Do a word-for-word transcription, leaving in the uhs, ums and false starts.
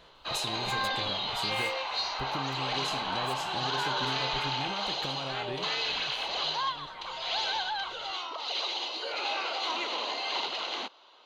asi nemůžu taky hrát. Myslím, že pokud někdo najde si, najde si, najde si týmka, pokud nemáte kamarády,